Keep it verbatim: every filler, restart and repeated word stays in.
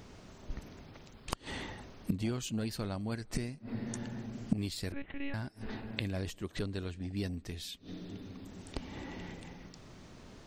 Dios no hizo la muerte ni se recrea en la destrucción de los vivientes.